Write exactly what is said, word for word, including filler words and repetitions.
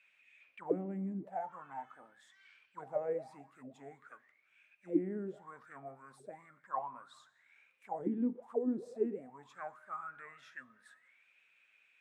dwelling in tabernacles with Isaac and Jacob, the heirs with him of the same promise. For he looked for a city which hath foundations,